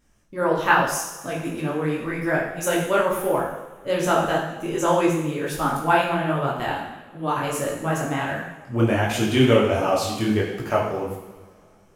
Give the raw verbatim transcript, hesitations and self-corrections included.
your old house, like, you know, where you, where you grew up. He's like, what are for? There's a, that is always the immediate response. Why do you want to know about that? Why is it? Why does it matter? When they actually do go to the house, you do get a couple of